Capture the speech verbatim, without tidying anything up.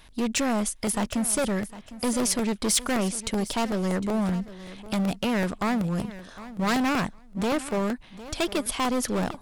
Your dress, as I consider, is a sort of disgrace to a cavalier born, and the heir of Arnwood. Why not, therefore, take its hat as well?